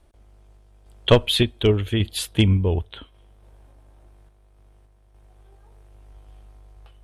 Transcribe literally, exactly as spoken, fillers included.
Topsy-turvy steamboat.